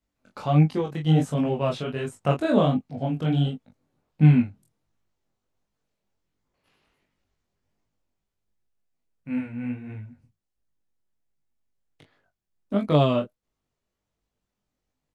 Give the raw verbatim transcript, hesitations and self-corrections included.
環境的にその場所です。例えば、本当に、うん、うん、うん、うん。なんか、